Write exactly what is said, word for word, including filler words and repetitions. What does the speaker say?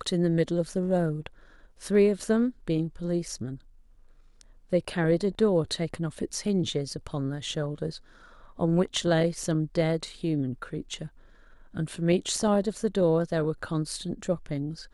walked in the middle of the road, three of them being policemen. They carried a door taken off its hinges upon their shoulders, on which lay some dead human creature, and from each side of the door there were constant droppings,